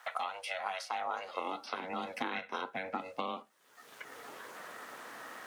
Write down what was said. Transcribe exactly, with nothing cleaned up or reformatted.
趕住去西灣河海岸街打乒乓波